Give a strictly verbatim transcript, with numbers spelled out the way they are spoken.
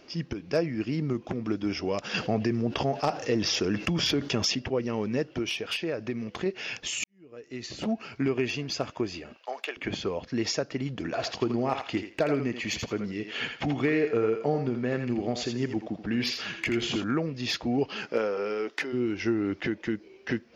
type d'ahurie me comble de joie, en démontrant à elle seule tout ce qu'un citoyen honnête peut chercher à démontrer sur et sous le régime sarkozien. En quelque sorte, les satellites de l'astre noir qui est Talonnetus Ier pourraient euh, en eux-mêmes nous renseigner beaucoup plus que ce long discours euh, que je que que que